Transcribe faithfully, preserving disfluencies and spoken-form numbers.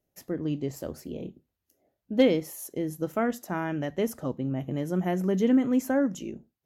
expertly dissociate. This is the first time that this coping mechanism has legitimately served you.